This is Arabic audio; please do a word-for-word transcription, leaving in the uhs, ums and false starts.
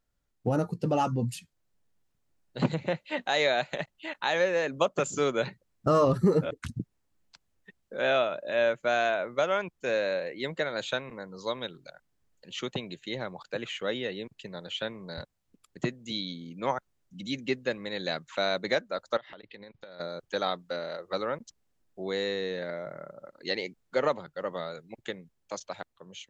وانا كنت بلعب ببجي. ايوه، عارف البطه السوداء. اه. اه فالورانت يمكن علشان نظام ال- الشوتينج فيها مختلف شويه، يمكن علشان بتدي نوع جديد جدا من اللعب. فبجد اقترح عليك ان انت تلعب فالورانت، و آه، يعني جربها جربها، ممكن تستحق، مش